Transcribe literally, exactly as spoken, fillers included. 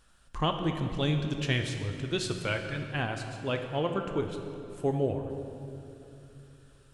promptly complained to the Chancellor to this effect and asked, like Oliver Twist, for more.